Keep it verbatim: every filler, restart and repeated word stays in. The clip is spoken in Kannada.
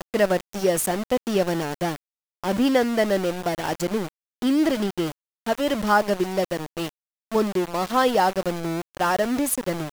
ಚಕ್ರವರ್ತಿಯ ಸಂತತಿಯವನಾದ ಅಭಿನಂದನನೆಂಬ ರಾಜನು ಇಂದ್ರನಿಗೆ ಹವಿರ್ಭಾಗವಿಲ್ಲದಂತೆ ಒಂದು ಮಹಾಯಾಗವನ್ನು ಪ್ರಾರಂಭಿಸಿದನು.